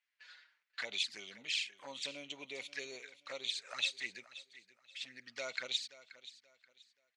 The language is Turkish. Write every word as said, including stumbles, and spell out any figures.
karıştırılmış. on sene önce bu defteri karış açtıydık. Şimdi bir daha karış